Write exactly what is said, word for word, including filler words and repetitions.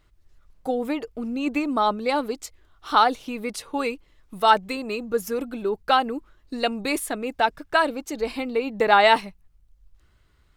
Covid ਉੱਨੀ ਦੇ ਮਾਮਲਿਆਂ ਵਿੱਚ ਹਾਲ ਹੀ ਵਿੱਚ ਹੋਏ ਵਾਧੇ ਨੇ ਬਜ਼ੁਰਗ ਲੋਕਾਂ ਨੂੰ ਲੰਬੇ ਸਮੇਂ ਤੱਕ ਘਰ ਵਿੱਚ ਰਹਿਣ ਲਈ ਡਰਾਇਆ ਹੈ